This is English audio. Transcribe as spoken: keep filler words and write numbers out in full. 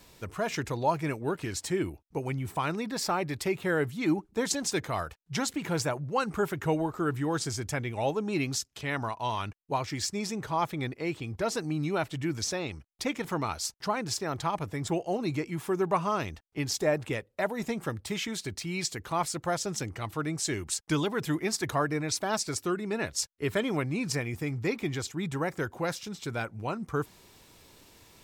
The pressure to log in at work is too. But when you finally decide to take care of you, there's Instacart. Just because that one perfect coworker of yours is attending all the meetings, camera on, while she's sneezing, coughing, and aching doesn't mean you have to do the same. Take it from us. Trying to stay on top of things will only get you further behind. Instead, get everything from tissues to teas to cough suppressants and comforting soups delivered through Instacart in as fast as thirty minutes. If anyone needs anything, they can just redirect their questions to that one perfect...